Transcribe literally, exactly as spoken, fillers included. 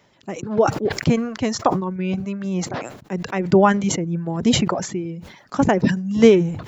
like what can can stop nominating me is like I I don't want this anymore then she got say cause like 很累